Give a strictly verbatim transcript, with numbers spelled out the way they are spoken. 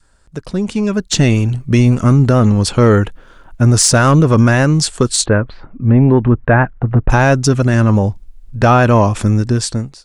The clinking of a chain being undone was heard, and the sound of a man's footsteps, mingled with that of the pads of an animal, died off in the distance.